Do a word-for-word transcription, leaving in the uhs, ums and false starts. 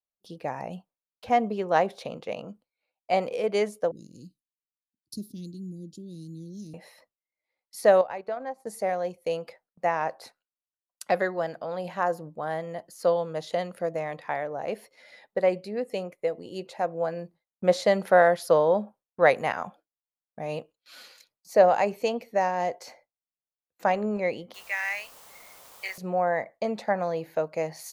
Ikigai can be life-changing, and it is the way to finding more joy in your life. So I don't necessarily think that everyone only has one sole mission for their entire life, but I do think that we each have one mission for our soul right now, right? So I think that finding your ikigai is more internally focused